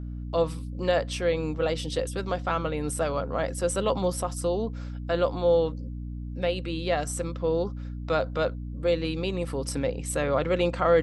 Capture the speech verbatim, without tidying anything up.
of nurturing relationships with my family and so on, right? So it's a lot more subtle, a lot more maybe, yeah, simple, but but really meaningful to me. So I'd really encourage